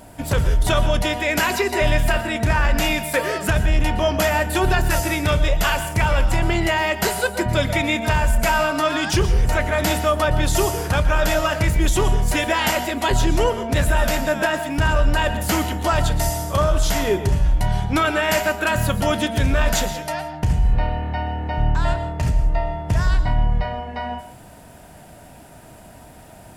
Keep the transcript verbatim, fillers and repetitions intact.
Все будет иначе, теле сотри границы. Забери бомбы отсюда, сотри новый оскала. Где меня эта сука только не таскала. Но лечу, за границу снова пишу, о правилах и спешу себя этим. Почему? Мне завидно до финала, набить суки плачут. Оу, oh, shit. Но на этот раз все будет иначе.